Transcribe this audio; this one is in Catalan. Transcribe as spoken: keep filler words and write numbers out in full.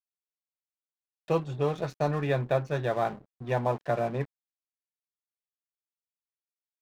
Tots dos estan orientats a llevant i amb el carener